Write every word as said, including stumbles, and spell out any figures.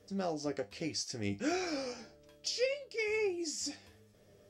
Smells like a case to me. Jinkies!